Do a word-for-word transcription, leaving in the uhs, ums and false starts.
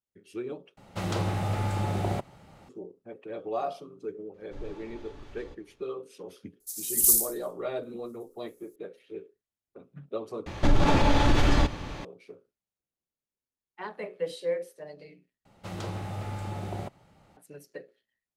exempt. Will have to have license. They won't have to have any of the protective stuff. So if you see somebody out riding one, don't think that that's it. Don't think. Oh, sure. I think the sheriff's gonna do. But